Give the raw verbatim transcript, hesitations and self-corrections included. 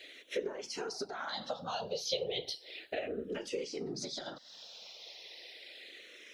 Vielleicht hörst du da einfach mal ein bisschen mit, ähm, natürlich in einem sicheren